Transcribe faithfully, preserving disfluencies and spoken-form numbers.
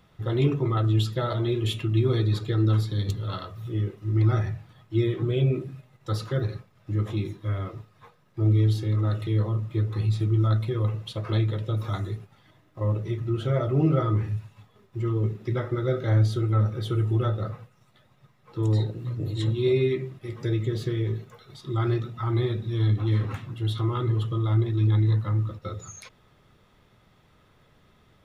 अनिल कुमार, जिसका अनिल स्टूडियो है, जिसके अंदर से ये मिला है, ये मेन तस्कर है जो कि मुंगेर से लाके और कहीं से भी लाके और सप्लाई करता था आगे। और एक दूसरा अरुण राम है जो तिलक नगर का है, सूर्यपुरा का। तो ये एक तरीके से लाने आने ये जो सामान है उसको लाने ले जाने का काम करता था।